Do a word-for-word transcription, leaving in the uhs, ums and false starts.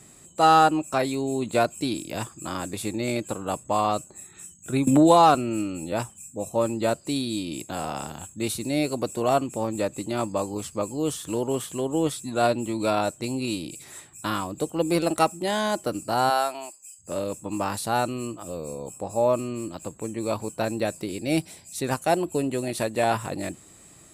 hutan kayu jati ya. Nah, di sini terdapat ribuan ya pohon jati. Nah, di sini kebetulan pohon jatinya bagus-bagus, lurus-lurus dan juga tinggi. Nah, untuk lebih lengkapnya tentang eh, pembahasan eh, pohon ataupun juga hutan jati ini, silahkan kunjungi saja hanya